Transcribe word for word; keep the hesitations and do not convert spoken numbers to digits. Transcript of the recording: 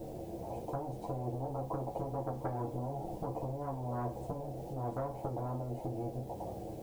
Szczęście jednego krótkiego wypowiedzi uczyniło mi akcję na zawsze dla mnie się dziwić.